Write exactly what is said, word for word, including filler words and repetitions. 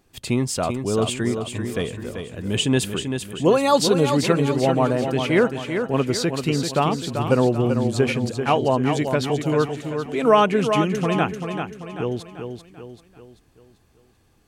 fifteen South Willow Street in Fayetteville. Admission is free. Willie Nelson is returning to the Walmart Amp this year. One of the sixteen stops of the Venerable Musicians Outlaw Music Festival Tour. Be in Rogers, June twenty-ninth.